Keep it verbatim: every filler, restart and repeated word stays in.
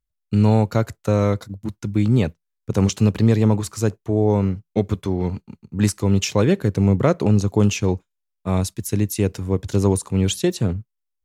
но как-то как будто бы и нет. Потому что, например, я могу сказать по опыту близкого мне человека, это мой брат, он закончил а, специалитет в Петрозаводском университете,